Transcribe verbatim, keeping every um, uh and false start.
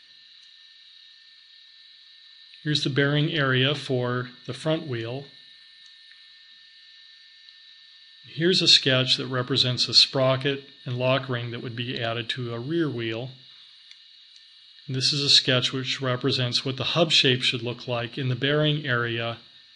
Here's the bearing area for the front wheel. Here's a sketch that represents a sprocket and lock ring that would be added to a rear wheel. And this is a sketch which represents what the hub shape should look like in the bearing area